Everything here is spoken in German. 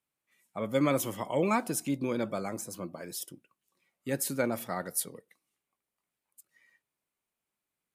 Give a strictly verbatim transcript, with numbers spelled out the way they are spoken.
Aber wenn man das mal vor Augen hat, es geht nur in der Balance, dass man beides tut. Jetzt zu deiner Frage zurück.